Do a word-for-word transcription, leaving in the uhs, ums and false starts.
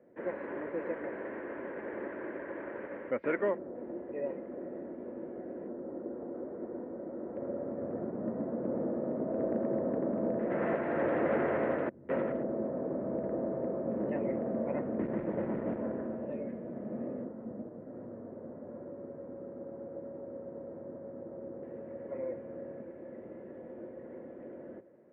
No te acercas. ¿Me acerco? Sí, dale.